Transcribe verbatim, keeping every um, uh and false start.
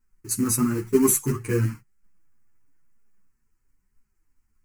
بس مثلا هيطلبوا سكور كام؟